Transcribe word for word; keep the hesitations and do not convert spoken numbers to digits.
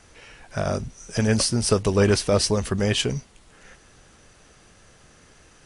uh, an instance of the latest vessel information.